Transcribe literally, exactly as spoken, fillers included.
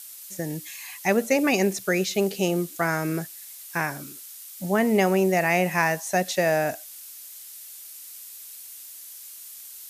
And I would say my inspiration came from um, one, knowing that I had had such a